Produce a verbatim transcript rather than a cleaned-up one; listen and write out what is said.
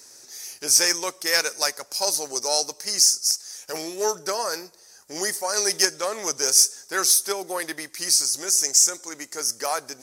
is they look at it like a puzzle with all the pieces. And when we're done, when we finally get done with this, there's still going to be pieces missing simply because God did